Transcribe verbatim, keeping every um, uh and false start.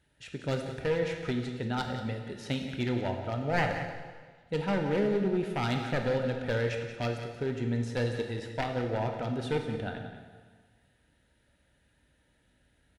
It's because the parish priest could not admit that Saint Peter walked on water. Yet how rarely do we find trouble in a parish because the clergyman says that his father walked on the Serpentine?